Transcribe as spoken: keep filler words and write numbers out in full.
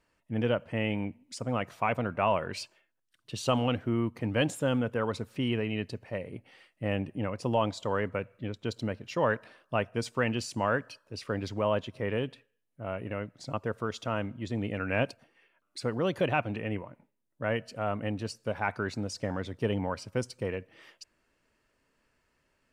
and ended up paying something like five hundred dollars to someone who convinced them that there was a fee they needed to pay. And, you know, it's a long story, but you know, just to make it short, like this friend is smart, this friend is well-educated, uh, you know, it's not their first time using the internet. So it really could happen to anyone, right? Um, and just the hackers and the scammers are getting more sophisticated.